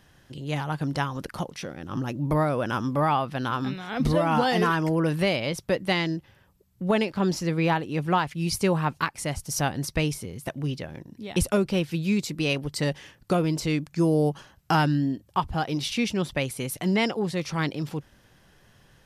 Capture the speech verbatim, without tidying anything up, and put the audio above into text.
yeah, like I'm down with the culture and I'm like bro and I'm bruv and I'm, I'm bruh so and I'm all of this. But then when it comes to the reality of life, you still have access to certain spaces that we don't. Yeah. It's okay for you to be able to go into your um, upper institutional spaces and then also try and infiltrate